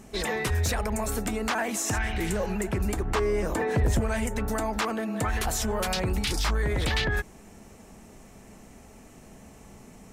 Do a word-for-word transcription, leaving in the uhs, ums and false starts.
Shout the monster being nice, they help make a nigga bail. That's when I hit the ground running, I swear I ain't leave a trail.